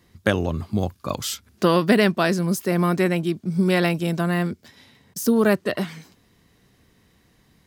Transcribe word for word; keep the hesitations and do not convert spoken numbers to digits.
pellon muokkaus? Tuo vedenpaisumusteema on tietenkin mielenkiintoinen. Suuret